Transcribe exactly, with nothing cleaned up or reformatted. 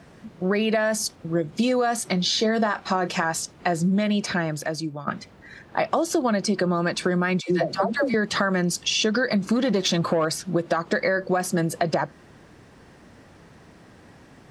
rate us, review us, and share that podcast as many times as you want. I also want to take a moment to remind you that Doctor Vera Tarman's Sugar and Food Addiction course with Doctor Eric Westman's Adapt